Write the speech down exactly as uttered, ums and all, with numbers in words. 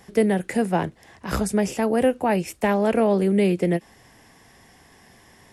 Dyna'r cyfan, achos mae llawer o'r gwaith dal ar ôl i'w wneud yn y